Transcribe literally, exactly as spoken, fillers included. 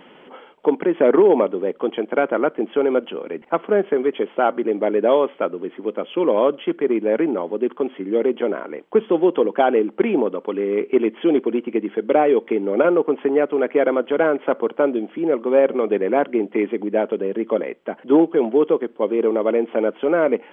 compresa Roma, dove è concentrata l'attenzione maggiore. Affluenza invece stabile in Valle d'Aosta, dove si vota solo oggi per il rinnovo del Consiglio regionale. Questo voto locale è il primo dopo le elezioni politiche di febbraio, che non hanno consegnato una chiara maggioranza, portando infine al governo delle larghe intese guidato da Enrico Letta. Dunque un voto che può avere una valenza nazionale,